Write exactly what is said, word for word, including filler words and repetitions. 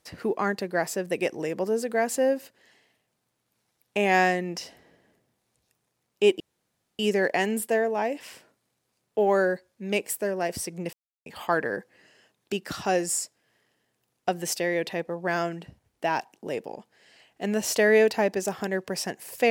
who aren't aggressive that get labeled as aggressive, and it either ends their life or makes their life significantly harder because of the stereotype around that label. And the stereotype is one hundred percent fair.